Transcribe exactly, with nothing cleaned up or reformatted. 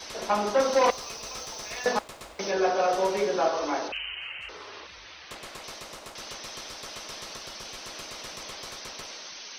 हम सबको अल्लाह ताला तौफीक अता फरमाए।